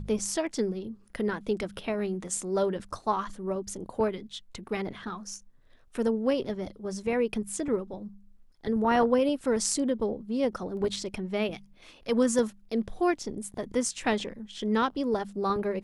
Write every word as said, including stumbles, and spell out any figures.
They certainly could not think of carrying this load of cloth, ropes, and cordage to Granite House, for the weight of it was very considerable, and while waiting for a suitable vehicle in which to convey it, it was of importance that this treasure should not be left longer